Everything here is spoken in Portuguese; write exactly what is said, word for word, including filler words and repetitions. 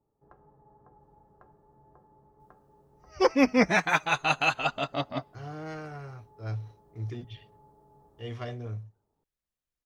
Ah, tá. Entendi. E aí vai no...